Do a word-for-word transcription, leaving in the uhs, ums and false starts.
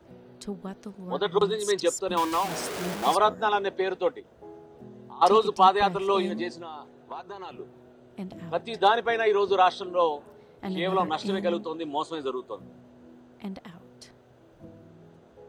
to what the Lord మొదటి రోజు నుంచి మేము చెప్తూనే ఉన్నాం నవరత్నాలు అనే పేరుతోటి ఆ రోజు పాదయాత్రలో ఈయన చేసిన వాగ్దానాలు ప్రతి దానిపైన ఈ రోజు రాష్ట్రంలో కేవలం నష్టమే కలుగుతుంది, మోసమే జరుగుతుంది.